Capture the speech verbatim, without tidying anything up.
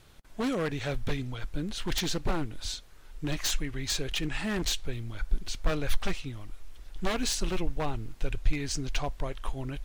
We already have beam weapons, which is a bonus. Next we research enhanced beam weapons by left clicking on it. Notice the little one that appears in the top right corner